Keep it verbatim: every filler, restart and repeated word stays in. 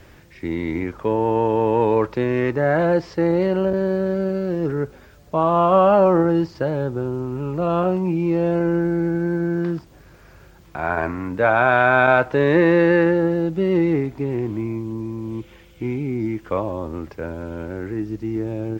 și corte de sailor for seven long years. And at the beginning he called her his dear.